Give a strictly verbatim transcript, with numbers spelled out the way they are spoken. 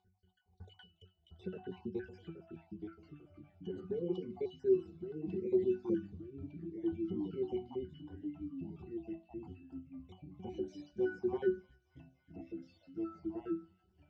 That's right. That's right.